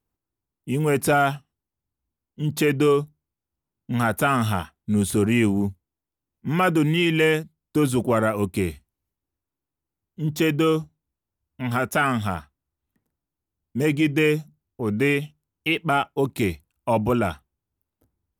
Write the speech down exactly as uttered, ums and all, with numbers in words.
inweta nchedo nhatanha n'usoro iwu. Mmadụ niile tozukwara oke. Nchedo nhatanha megide ụdị ịkpa oke ọbụla